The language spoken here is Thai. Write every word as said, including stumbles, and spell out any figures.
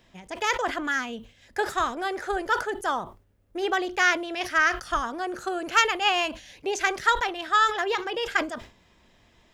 จะแก้ตัวทำไมคือขอเงินคืนก็คือจบมีบริการนี้ไหมคะขอเงินคืนแค่นั้นเองดิฉันเข้าไปในห้องแล้วยังไม่ได้ทันจะ